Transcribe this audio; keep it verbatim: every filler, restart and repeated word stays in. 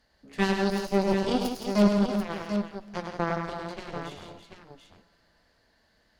travels through the east and the central part of Archangel.